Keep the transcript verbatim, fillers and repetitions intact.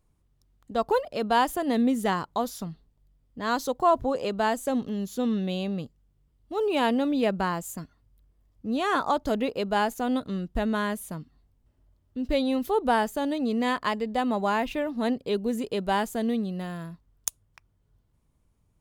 Dɔkon ebiasa na midzi a ɔsom, nanso kɔɔpoo ebiasa mu nsu mmee me. Mo nuanom yɛ baasa. Nea a ɔtɔ do ebiasa no mpɛ m'asɛm. Mpanyimfo baasa no nyinaa adeda ma wɔahwer hɔn egudze ebiasa no nyinaa.